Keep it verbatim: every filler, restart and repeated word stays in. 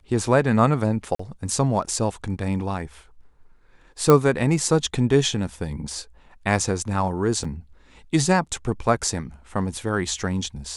He has led an uneventful and somewhat self-contained life, so that any such condition of things as has now arisen is apt to perplex him from its very strangeness.